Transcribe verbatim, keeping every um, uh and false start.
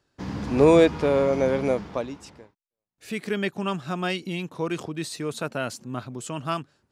Ну, это, наверное, политика. فکر میکنم همه این کاری خودی سیاست است. محبوسان هم